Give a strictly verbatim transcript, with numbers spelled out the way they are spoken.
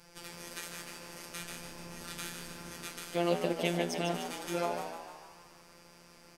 Don't look at the camera, it's not.